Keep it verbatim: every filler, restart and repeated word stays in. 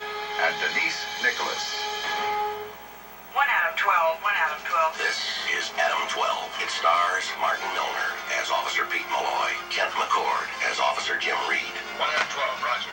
and Denise Nicholas. One out of twelve, one out of twelve. This is Adam twelve. It stars Martin Milner as Officer Pete Malloy, Kent McCord as Officer Jim Reed. One out of twelve, roger.